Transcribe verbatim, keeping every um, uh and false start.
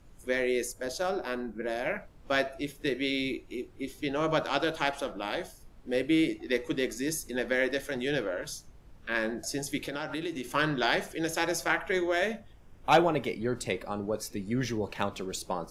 very special and rare. But if they be, if, if you know about other types of life, maybe they could exist in a very different universe. And since we cannot really define life in a satisfactory way, I want to get your take on what's the usual counter response